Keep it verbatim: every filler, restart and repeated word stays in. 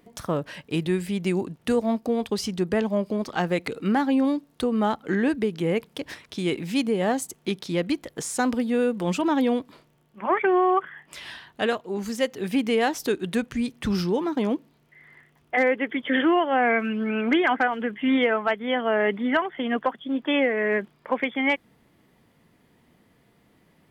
et de vidéos, de rencontres aussi, de belles rencontres avec Marion Thomas Le Béguec, qui est vidéaste et qui habite Saint-Brieuc. Bonjour Marion. Bonjour. Alors, vous êtes vidéaste depuis toujours, Marion ? Euh, depuis toujours, euh, oui, enfin depuis, on va dire, euh, dix ans, c'est une opportunité euh, professionnelle.